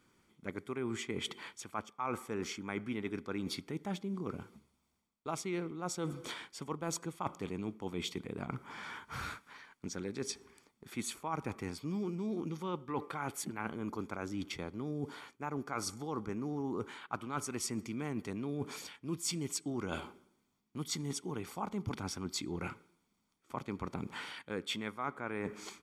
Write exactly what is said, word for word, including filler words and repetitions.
Dacă tu reușești să faci altfel și mai bine decât părinții tăi, taci din gură. Lasă, lasă să vorbească faptele, nu poveștile, da? Înțelegeți? Fiți foarte atenți, nu, nu, nu vă blocați în, în contrazice, nu aruncați vorbe, nu adunați resentimente, nu, nu țineți ură. Nu țineți ură, e foarte important să nu ții ură. Foarte important. Cineva care